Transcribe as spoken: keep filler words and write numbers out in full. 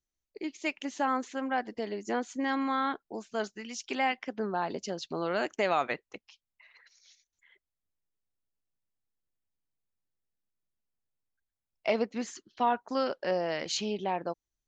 Yüksek lisansım radyo, televizyon, sinema, uluslararası ilişkiler, kadın ve aile çalışmaları olarak devam ettik. Evet, biz farklı e, şehirlerde okuduk.